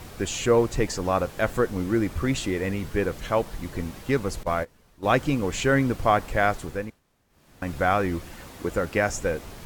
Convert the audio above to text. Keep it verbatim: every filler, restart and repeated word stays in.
The show takes a lot of effort, and we really appreciate any bit of help you can give us by liking or sharing the podcast with any value with our guests that